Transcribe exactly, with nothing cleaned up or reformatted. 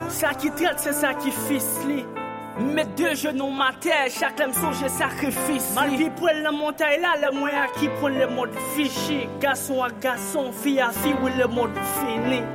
Ça qui traite, c'est sacrifice li. Mettre deux genoux ma terre, chaque lame songe sacrifice. Malgré pour la montagne là, le moyen qui prend le mode fichier. Garçon à garçon, fille à fille, ou le mode fini.